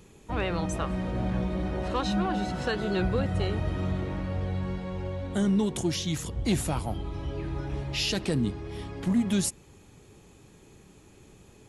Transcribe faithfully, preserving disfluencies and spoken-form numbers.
Vraiment ça. Franchement, je trouve ça d'une beauté. Un autre chiffre effarant. Chaque année, plus de